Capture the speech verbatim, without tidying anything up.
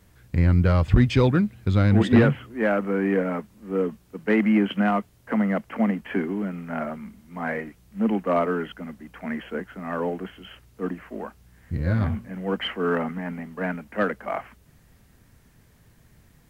And uh, three children, as I understand? Well, yes, yeah. The, uh, the, the baby is now coming up twenty-two, and um, my middle daughter is going to be twenty-six, and our oldest is thirty-four. Yeah. And, and works for a man named Brandon Tartikoff.